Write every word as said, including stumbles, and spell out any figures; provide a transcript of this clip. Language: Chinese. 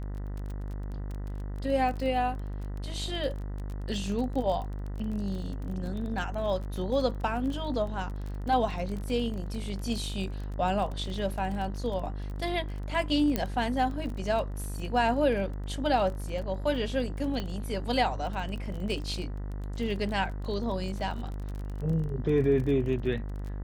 对呀，对呀，就是如果你能拿到足够的帮助的话，那我还是建议你继续继续往老师这个方向做嘛。但是他给你的方向会比较奇怪，或者出不了结果，或者是你根本理解不了的话，你肯定得去就是跟他沟通一下嘛。嗯，对对对对对，